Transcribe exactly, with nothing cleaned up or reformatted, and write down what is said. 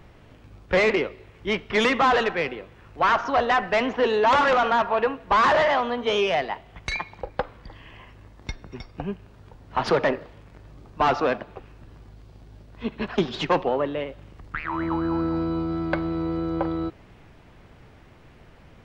പേടിയോ? ഈ കിളിബാലന് പേടിയോ? വാസുവല്ല ബെൻസ് ലോറി വന്നാൽ പോലും ബാലനെ ഒന്നും ചെയ്യുകയല്ല. വാസുവേട്ടൻ, വാസുവേട്ടൻ, അയ്യോ പോവല്ലേ.